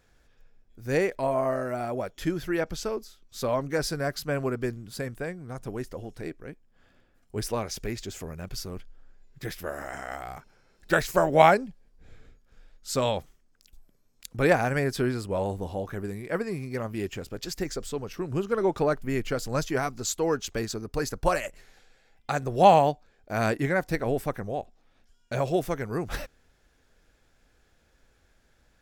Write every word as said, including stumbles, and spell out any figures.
They are, uh, what, two, three episodes? So I'm guessing X-Men would have been the same thing. Not to waste the whole tape, right? Waste a lot of space just for an episode. Just for, uh, just for one? So, but yeah, animated series as well. The Hulk, everything. Everything you can get on V H S, but it just takes up so much room. Who's going to go collect V H S unless you have the storage space or the place to put it on the wall? Uh, you're going to have to take a whole fucking wall. A whole fucking room.